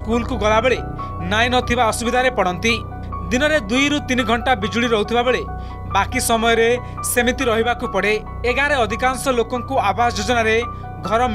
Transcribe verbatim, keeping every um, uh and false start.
School को गला बेले नाई नथिबा असुविधा रे पड़ती। दिन में दुई रु तीन घंटा बिजुली रोथुबा बेले बाकी समय रे सेमिति रहिबाकू पड़े। ए गाँव रे अधिकांश लोकंकु आवास योजना रे घर